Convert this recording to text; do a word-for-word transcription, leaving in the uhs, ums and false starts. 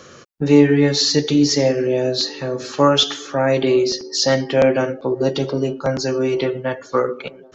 Various cities areas have First Fridays centered on politically conservative networking.